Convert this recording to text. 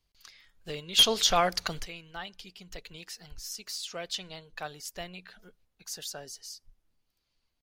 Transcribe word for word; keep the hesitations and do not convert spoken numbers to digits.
The initial chart contained nine kicking techniques and six stretching and calisthenic exercises.